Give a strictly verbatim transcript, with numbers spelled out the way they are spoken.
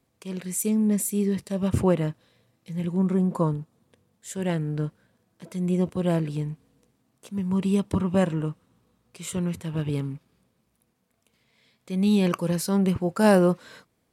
que el recién nacido estaba afuera, en algún rincón, llorando, atendido por alguien, que me moría por verlo, que yo no estaba bien. Tenía el corazón desbocado,